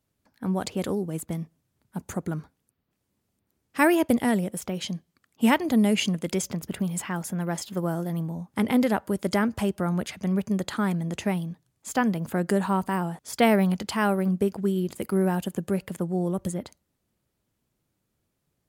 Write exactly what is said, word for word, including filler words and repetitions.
and what he had always been, a problem. Harry had been early at the station. He hadn't a notion of the distance between his house and the rest of the world anymore, and ended up with the damp paper on which had been written the time in the train, standing for a good half hour, staring at a towering big weed that grew out of the brick of the wall opposite.